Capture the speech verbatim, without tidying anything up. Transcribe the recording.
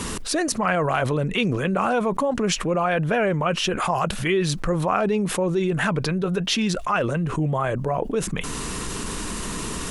Since my arrival in England, I have accomplished what I had very much at heart, viz. Providing for the inhabitant of the Cheese Island whom I had brought with me.